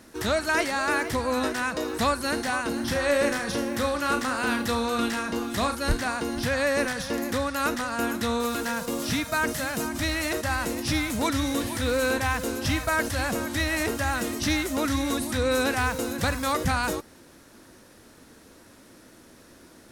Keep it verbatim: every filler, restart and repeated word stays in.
Soza yakuna, sozanda şereş, dona mardona. Sozanda şereş, dona mardona. Şi barsa vida, şi hulusura. Şi barsa vida, şi hulusura. Vermioka.